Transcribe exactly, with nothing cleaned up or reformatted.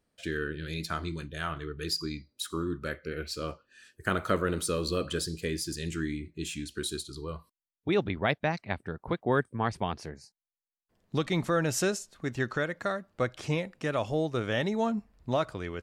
year, you know, anytime he went down, they were basically screwed back there. So they're kind of covering themselves up just in case his injury issues persist as well. We'll be right back after a quick word from our sponsors. Looking for an assist with your credit card, but can't get a hold of anyone? Luckily, with